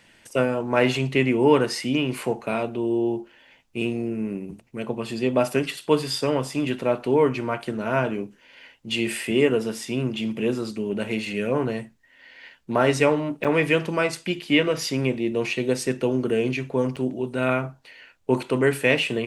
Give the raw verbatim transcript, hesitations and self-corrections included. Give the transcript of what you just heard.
Essa mais de interior, assim, focado em, como é que eu posso dizer, bastante exposição, assim, de trator, de maquinário, de feiras, assim, de empresas do, da região, né? Mas é um, é um evento mais pequeno, assim, ele não chega a ser tão grande quanto o da Oktoberfest, né?